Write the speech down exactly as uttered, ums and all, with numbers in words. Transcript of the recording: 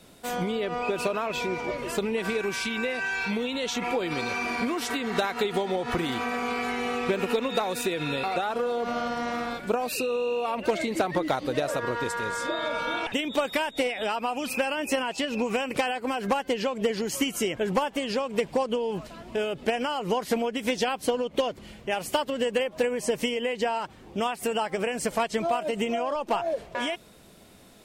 Mie personal și să nu ne fie rușine mâine și poimine. Nu știm dacă îi vom opri, pentru că nu dau semne, dar vreau să am conștiința împăcată, de asta protestez. Din păcate, am avut speranțe în acest guvern care acum își bate joc de justiție, își bate joc de codul uh, penal, vor să modifice absolut tot. Iar statul de drept trebuie să fie legea noastră dacă vrem să facem parte din Europa. E